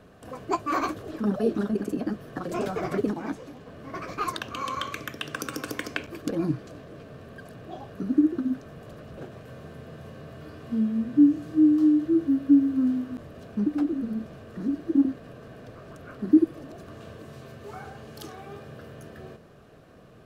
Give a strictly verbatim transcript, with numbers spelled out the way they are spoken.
Mga kayo, mga kayo kasi siya kan. Ako kasi ito, balikin ako. Ganyan.